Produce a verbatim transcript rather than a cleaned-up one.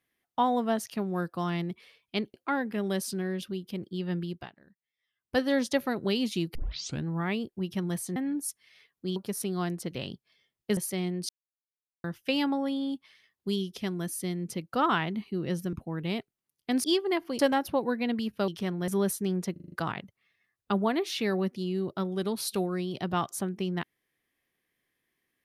all of us can work on, and our good listeners, we can even be better. But there's different ways you can listen, right? We can listen. We focusing on today is listen to our family. We can listen to God, who is important. And so even if we, so that's what we're going to be focusing on, listening to God. I want to share with you a little story about something that